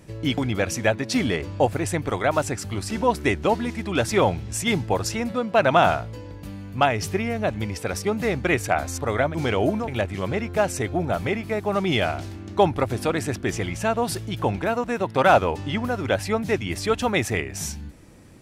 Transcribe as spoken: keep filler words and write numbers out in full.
y Universidad de Chile ofrecen programas exclusivos de doble titulación, cien por ciento en Panamá. Maestría en Administración de Empresas, programa número uno en Latinoamérica según América Economía, con profesores especializados y con grado de doctorado y una duración de dieciocho meses.